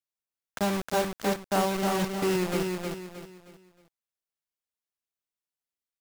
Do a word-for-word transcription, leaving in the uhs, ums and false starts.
контакты